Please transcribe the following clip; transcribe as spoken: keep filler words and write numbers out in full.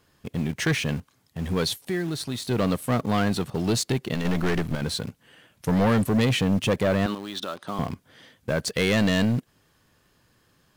in nutrition and who has fearlessly stood on the front lines of holistic and integrative medicine. For more information, check out ann louise dot com. That's A N N